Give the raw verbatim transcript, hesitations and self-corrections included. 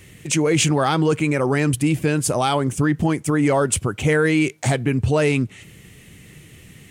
situation where I'm looking at a Rams defense allowing three point three yards per carry, had been playing